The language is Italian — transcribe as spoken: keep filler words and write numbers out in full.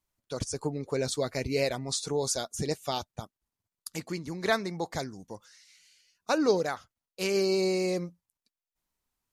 Raptors, comunque la sua carriera mostruosa se l'è fatta, e quindi un grande in bocca al lupo. Allora, ehm,